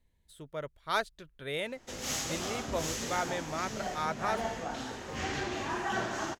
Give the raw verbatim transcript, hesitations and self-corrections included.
superfast train Delhi पहुँचबामे मात्र आधा...